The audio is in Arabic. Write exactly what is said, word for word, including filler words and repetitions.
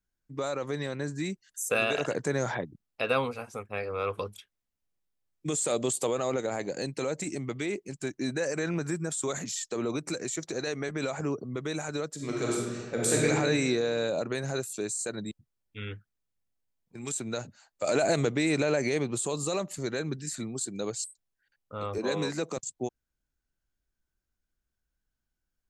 بقى رافينيا والناس دي بس من غير تاني حاجه. اداؤه مش احسن حاجه بقاله فتره. بص بص طب انا اقول لك على حاجه. انت دلوقتي امبابي، انت ده ريال مدريد نفسه وحش. طب لو جيت لا- شفت اداء امبابي لوحده، امبابي لحد دلوقتي مكس- مسجل حوالي آه، أربعين هدف في السنه دي، امم. الموسم ده. فلا امبابي لا لا جامد، بس هو اتظلم في ريال مدريد في الموسم ده بس. اه ريال هو. مدريد لو كان